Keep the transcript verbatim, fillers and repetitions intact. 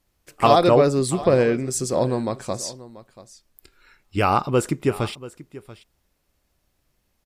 Gerade glaub, bei so Superhelden ist das auch nochmal krass. Ja, aber es gibt ja verschiedene.